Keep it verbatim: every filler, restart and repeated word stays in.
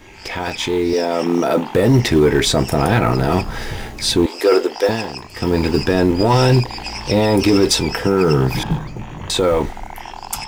catch a, um, a bend to it or something, I don't know. So we go to the bend, come into the bend one, and give it some curves. So